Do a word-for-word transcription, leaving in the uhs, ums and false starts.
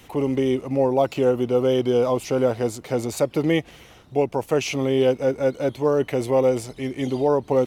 Couldn't be more luckier with the way the Australia has, has accepted me, both professionally at, at, at work as well as in, in the Whirlpool.